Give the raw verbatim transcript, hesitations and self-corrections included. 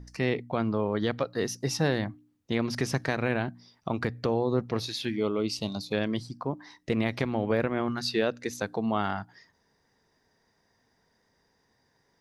Es que cuando ya pa- es, esa, digamos que esa carrera, aunque todo el proceso yo lo hice en la Ciudad de México, tenía que moverme a una ciudad que está como a